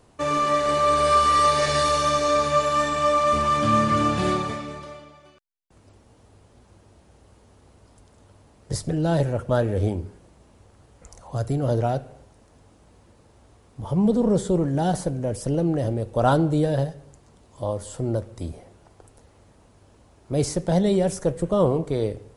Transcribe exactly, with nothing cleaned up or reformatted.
बिस्मिल्लाहिर्रहमानिर्रहीम। ख़वातीन व हज़रात, मुहम्मदुर रसूलुल्लाह सल्लल्लाहु अलैहि वसल्लम ने हमें कुरान दिया है और सुन्नत दी है। मैं इससे पहले ये अर्ज़ कर चुका हूँ कि